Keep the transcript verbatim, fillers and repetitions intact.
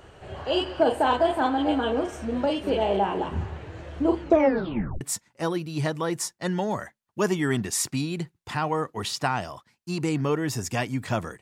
एक साधा सामान्य माणूस मुंबई फिरायला आला. It's L E D headlights and more. Whether you're into speed, power, or style, eBay Motors has got you covered.